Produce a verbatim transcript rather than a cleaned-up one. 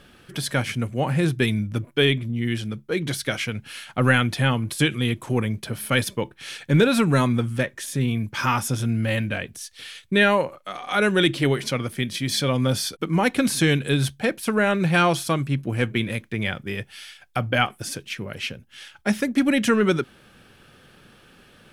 Discussion of what has been the big news and the big discussion around town, certainly according to Facebook, and that is around the vaccine passes and mandates. Now, I don't really care which side of the fence you sit on this, but my concern is perhaps around how some people have been acting out there about the situation. I think people need to remember that